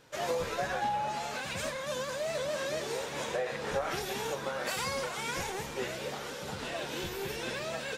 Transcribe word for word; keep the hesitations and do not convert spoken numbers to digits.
Then crash command video.